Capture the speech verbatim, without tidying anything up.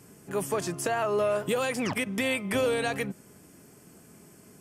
Go for your Tyler. Your ex nigga did good. I could.